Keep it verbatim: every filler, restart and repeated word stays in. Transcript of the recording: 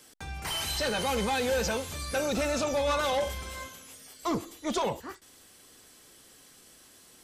下载帮你放在娱乐城，登录天天送刮刮乐哦。嗯，又中了。